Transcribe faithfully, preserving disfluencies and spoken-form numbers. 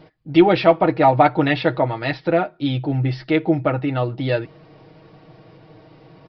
Diu això perquè el va conèixer com a mestre i hi convisqué compartint el dia a dia.